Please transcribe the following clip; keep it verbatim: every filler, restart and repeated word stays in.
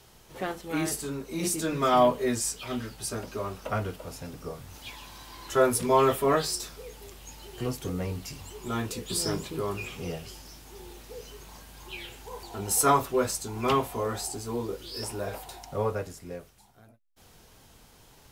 Transmart. Eastern Eastern Mao is one hundred percent gone. one hundred percent gone. Transmara Forest? Close to ninety. ninety percent gone. Yes. And the southwestern Mao Forest is all that is left. All that is left.